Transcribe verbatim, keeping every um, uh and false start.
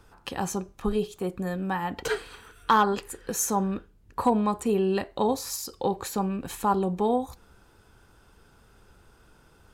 Alltså på riktigt nu med allt som kommer till oss och som faller bort.